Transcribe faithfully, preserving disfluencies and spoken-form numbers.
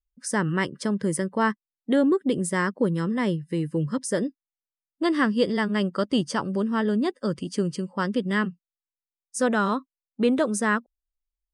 giảm mạnh trong thời gian qua, đưa mức định giá của nhóm này về vùng hấp dẫn. Ngân hàng hiện là ngành có tỷ trọng vốn hóa lớn nhất ở thị trường chứng khoán Việt Nam. Do đó, biến động giá